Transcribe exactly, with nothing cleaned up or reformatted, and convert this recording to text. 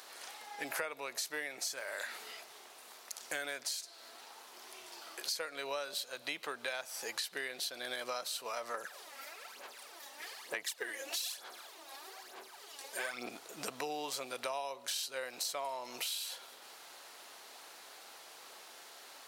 incredible experience there. And it's, it certainly was a deeper death experience than any of us will ever experience. And the bulls and the dogs there in Psalms,